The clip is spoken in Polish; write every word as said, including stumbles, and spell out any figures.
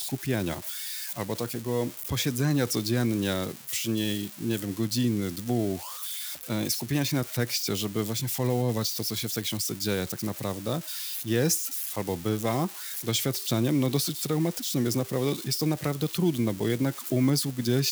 skupienia, albo takiego posiedzenia codziennie przy niej, nie wiem, godziny, dwóch, skupienia się na tekście, żeby właśnie followować to, co się w tej książce dzieje tak naprawdę, jest albo bywa doświadczeniem no dosyć traumatycznym. Jest, naprawdę, jest to naprawdę trudne, bo jednak umysł gdzieś